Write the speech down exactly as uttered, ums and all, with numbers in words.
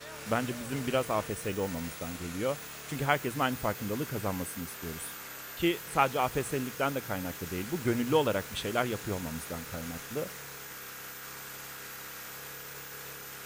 Bence bizim biraz A F S'li olmamızdan geliyor. Çünkü herkesin aynı farkındalığı kazanmasını istiyoruz. Ki sadece A F S'lilikten de kaynaklı değil. Bu gönüllü olarak bir şeyler yapıyor olmamızdan kaynaklı.